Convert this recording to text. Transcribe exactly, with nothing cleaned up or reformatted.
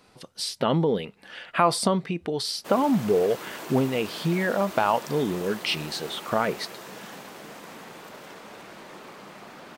Stumbling. How some people stumble when they hear about the Lord Jesus Christ.